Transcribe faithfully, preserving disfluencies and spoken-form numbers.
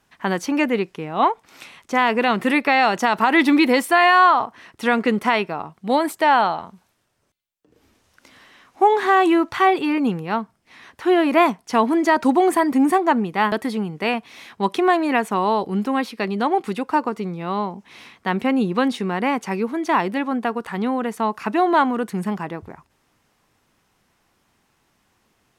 하나 챙겨드릴게요. 자, 그럼 들을까요? 자, 바를 준비됐어요. 드렁큰 타이거, 몬스터. 홍하유팔십일 님이요. 토요일에 저 혼자 도봉산 등산 갑니다. 다이어트 중인데 워킹맘이라서 운동할 시간이 너무 부족하거든요. 남편이 이번 주말에 자기 혼자 아이들 본다고 다녀오래서 가벼운 마음으로 등산 가려고요.